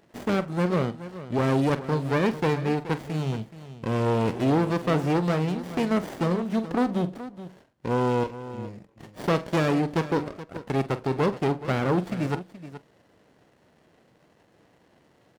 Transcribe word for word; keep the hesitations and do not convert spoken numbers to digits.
Sabe, né, mano? E aí a conversa é meio que assim, é, eu vou fazer uma encenação de um produto. É, só que aí o que a treta toda é o que? O cara utiliza